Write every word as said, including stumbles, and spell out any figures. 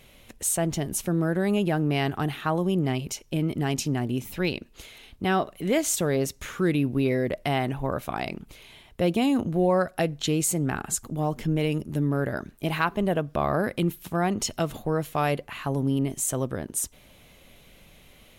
sentence for murdering a young man on Halloween night in nineteen ninety-three. Now, this story is pretty weird and horrifying. Béguin wore a Jason mask while committing the murder. It happened at a bar in front of horrified Halloween celebrants.